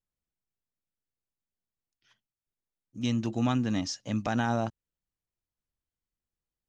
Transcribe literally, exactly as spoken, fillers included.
Y en Tucumán tenés empanadas,